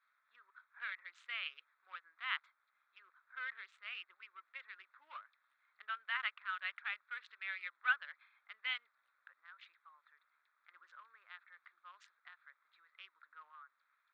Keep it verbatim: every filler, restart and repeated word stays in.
You heard her say, more than that, you heard her say that we were bitterly poor. And on that account I tried first to marry your brother, and then... But now she faltered, and it was only after a convulsive effort that she was able to go on.